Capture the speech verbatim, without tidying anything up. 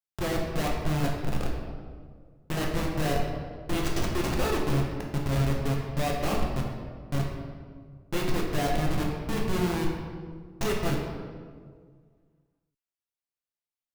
different